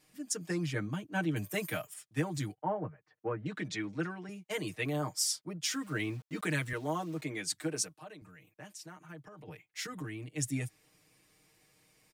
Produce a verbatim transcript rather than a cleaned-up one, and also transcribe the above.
even some things you might not even think of. They'll do all of it, while you can do literally anything else. With TruGreen, you can have your lawn looking as good as a putting green. That's not hyperbole. TruGreen is the